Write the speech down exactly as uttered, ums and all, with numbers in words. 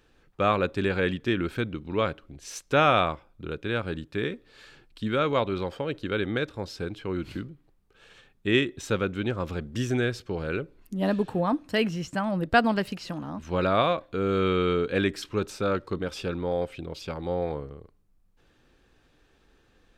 par la télé-réalité et le fait de vouloir être une star de la télé-réalité, qui va avoir deux enfants et qui va les mettre en scène sur YouTube. Et ça va devenir un vrai business pour elle. Il y en a beaucoup, hein. Ça existe, hein. On n'est pas dans de la fiction là. Hein. Voilà, euh, elle exploite ça commercialement, financièrement. Euh...